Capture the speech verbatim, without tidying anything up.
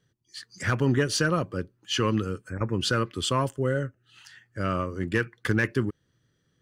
help them get set up. I show them the help them set up the software uh, and get connected with